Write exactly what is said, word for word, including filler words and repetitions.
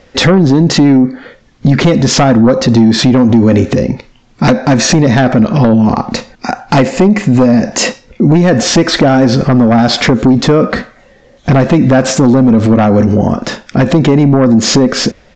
turns into you can't decide what to do, so you don't do anything. I've seen it happen a lot. I think that we had six guys on the last trip we took, and I think that's the limit of what I would want. I think any more than six,